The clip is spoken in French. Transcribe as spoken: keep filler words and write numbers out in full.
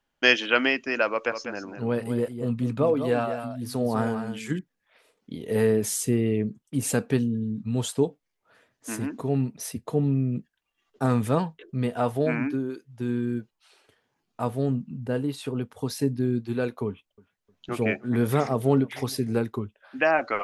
Mais j'ai jamais été là-bas personnellement. Ouais, il y a en Bilbao, il y a ils ont un jus, i heu, c'est il s'appelle Mosto. C'est Mmh mh. comme c'est comme un vin, mais avant Mmh mh. de de avant d'aller sur le procès de de l'alcool. Genre OK. le vin avant le procès de l'alcool. D'accord,